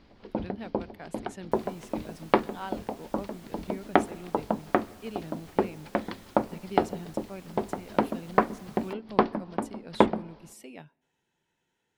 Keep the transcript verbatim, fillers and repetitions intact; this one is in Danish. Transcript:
på den her podcast eksempelvis, eller som generelt går op i og dyrker selvudvikling et eller andet plan, der kan de altså have en tilbøjelighed til at falde ned i sådan en hul, hvor vi kommer til at psykologisere